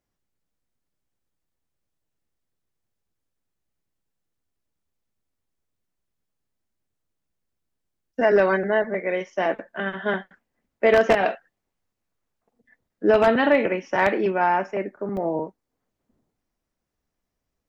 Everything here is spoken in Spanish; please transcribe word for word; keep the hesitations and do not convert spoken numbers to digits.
O sea, lo van a regresar, ajá. Pero, o sea, lo van a regresar y va a ser como,